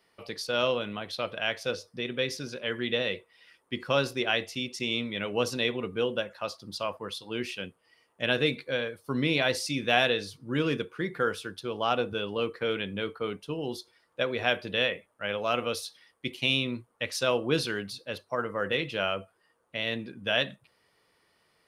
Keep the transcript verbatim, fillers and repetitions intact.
Excel and Microsoft Access databases every day, because the I T team, you know, wasn't able to build that custom software solution. And I think uh, for me, I see that as really the precursor to a lot of the low code and no code tools that we have today, right? A lot of us became Excel wizards as part of our day job, and that